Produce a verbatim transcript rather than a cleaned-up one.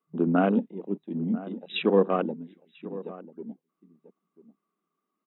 de mâle est retenu et assurera la majorité des accouplements.